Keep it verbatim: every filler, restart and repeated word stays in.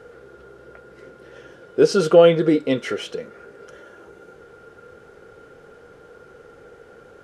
This is going to be interesting.